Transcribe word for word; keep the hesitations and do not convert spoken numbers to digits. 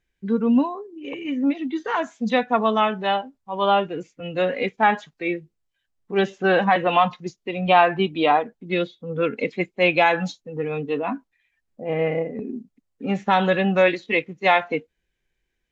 durumu İzmir güzel, sıcak havalarda, havalar da ısındı. E, Selçuk'tayız. Burası her zaman turistlerin geldiği bir yer. Biliyorsundur, Efes'e gelmişsindir önceden. E, insanların böyle sürekli ziyaret